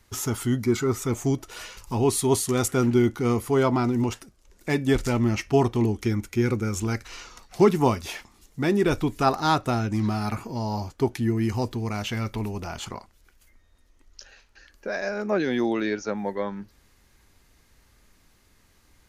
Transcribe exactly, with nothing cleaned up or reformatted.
összefügg és összefut a hosszú-hosszú esztendők folyamán, hogy most egyértelműen sportolóként kérdezlek, hogy vagy? Mennyire tudtál átállni már a tokiói hatórás eltolódásra? De nagyon jól érzem magam.